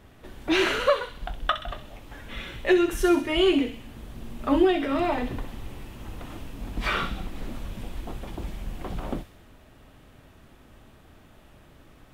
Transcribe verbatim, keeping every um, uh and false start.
It looks so big. Oh my god.